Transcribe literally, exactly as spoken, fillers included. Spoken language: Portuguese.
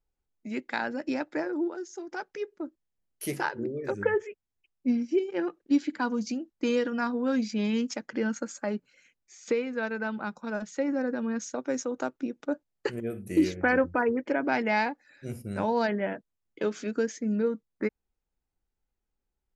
de casa e ia pra rua soltar pipa, Que sabe. Eu coisa. ficava assim, ge eu e ficava o dia inteiro na rua. Eu: "Gente, a criança sai seis horas da ma acorda seis horas da manhã só pra ir soltar pipa, Meu espera o Deus. pai ir trabalhar". Uhum. Olha, eu fico assim: "Meu Deus".